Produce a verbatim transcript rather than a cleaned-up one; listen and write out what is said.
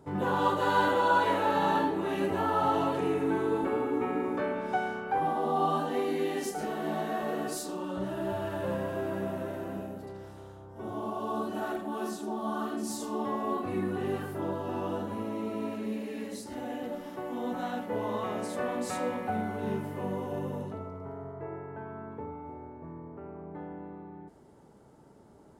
Now that I am without you, all is desolate. All that was once so beautiful is dead. All that was once so beautiful.